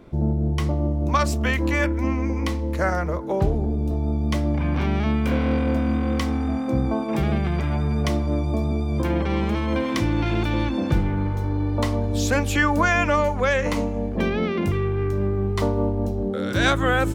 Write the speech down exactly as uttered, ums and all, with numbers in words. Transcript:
Must be getting kinda old. Since you went away, everything